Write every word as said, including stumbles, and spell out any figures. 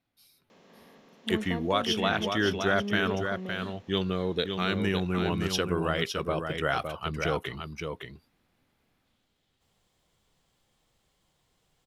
If you watched last year's draft panel, draft panel, you'll know that I'm the only one that's ever right about the draft. I'm joking. I'm joking.